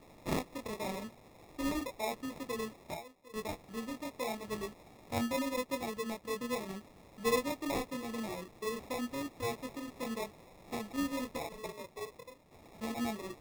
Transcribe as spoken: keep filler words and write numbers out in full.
മറ്റു പ്രകാരം cement ആറ്റ്മസുകളിൽ add ചെയ്ത വിവിധ സ്റ്റാൻഡുകളിൽ കമ്പനികൾക്ക് നൽകുന്ന പ്രതികരണം വേഗത്തിലാക്കുന്നതിനായി ഒരു കൺട്രോൾ പ്രോസസിംഗ് സെന്റർ സജ്ജീകരിക്കാറുണ്ടെന്ന് ധനമന്ത്രി